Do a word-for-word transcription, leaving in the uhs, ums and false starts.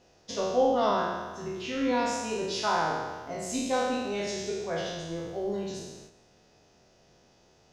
to hold on to the curiosity of a child and seek out the answers to questions we have only just